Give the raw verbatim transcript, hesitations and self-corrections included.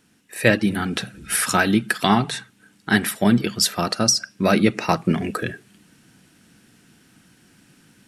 Ferdinand Freiligrath, ein Freund ihres Vaters, war ihr Patenonkel.